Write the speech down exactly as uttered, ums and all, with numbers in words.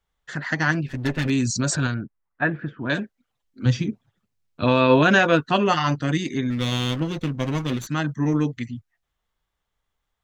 اخر حاجه عندي في الداتابيز مثلا ألف سؤال. ماشي. آه، وانا بطلع عن طريق ال- لغه البرمجه اللي اسمها البرولوج دي.